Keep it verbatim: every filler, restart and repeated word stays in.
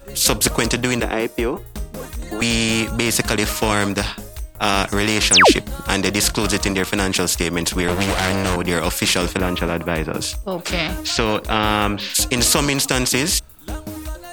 subsequent to doing the I P O, we basically formed a relationship, and they disclose it in their financial statements, where we are now their official financial advisors. Okay. So um, in some instances,